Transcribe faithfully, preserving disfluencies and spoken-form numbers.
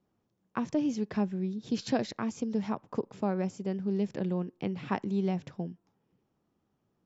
after his recovery his church asked him to help cook for a resident who lived alone and hardly left home